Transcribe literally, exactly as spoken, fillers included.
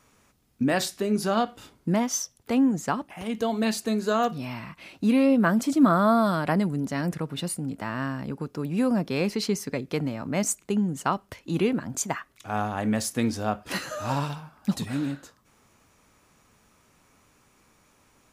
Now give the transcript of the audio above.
mess things up. mess things up. Hey, don't mess things up. Yeah. 일을 망치지 마 라는 문장 들어보셨습니다. 이것도 유용하게 쓰실 수가 있겠네요. mess things up. 일을 망치다. Ah, I messed things up. Ah, dang it.